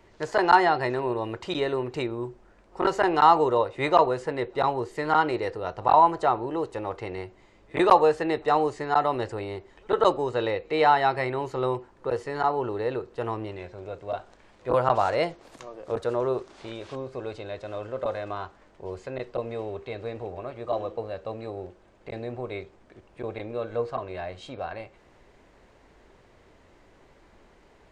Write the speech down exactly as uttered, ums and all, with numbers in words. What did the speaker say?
နှစ်ငါးရာခိုင်နှုန်းကိုတော့မထိရဲလို့မထိဘူးခုနှစ်ငါးကိုတော့ရွေးကောက်ပွဲစနစ်ပြောင်းဖို့စဉ်းစားနေတယ်ဆိုတာတဘာဝမကျဘူးလို့ကျွန်တော်ထင်တယ်ရွေးကောက်ပွဲစနစ်ပြောင်းဖို့စဉ်းစားတော့မယ်ဆိုရင်လွတ်တော်ကိုယ်စားလှယ်တရားရာခိုင်နှုန်းစလုံးအတွက်စဉ်းစားဖို့လိုတယ်လို့ကျွန်တော်မြင်နေဆိုပြီးတော့သူကပြောထားပါတယ်ဟိုကျွန်တော်တို့ဒီအခုဆိုလို့ရှိရင်လည်းကျွန်တော်လွတ်တော်ထဲမှာဟိုစနစ်သုံးမျိုးကိုတင်သွင်းဖို့ပေါ့နော်ရွေးကောက်ပွဲပုံစံသုံးမျိုးကိုတင်သွင်းဖို့တွေကြိုတင်ပြီးတော့လှုံ့ဆော်နေတာရှိပါတယ်